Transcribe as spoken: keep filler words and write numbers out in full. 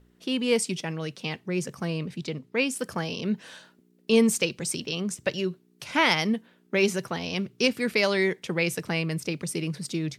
habeas, you generally can't raise a claim if you didn't raise the claim in state proceedings, but you can raise the claim if your failure to raise the claim in state proceedings was due to